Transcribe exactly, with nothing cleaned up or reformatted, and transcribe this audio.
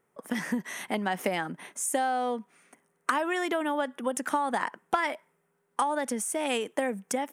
and my fam. So I really don't know what, what to call that. But all that to say, there have definitely